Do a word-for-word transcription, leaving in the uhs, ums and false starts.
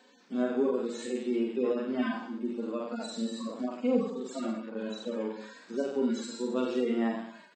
города среди бела дня убит адвокат Станислав Макеев, тот самый, который распорол законность освобождения